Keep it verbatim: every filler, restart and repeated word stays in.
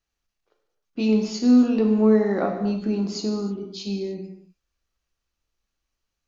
Bíonn súil le muir ach ní bíonn súil le tír.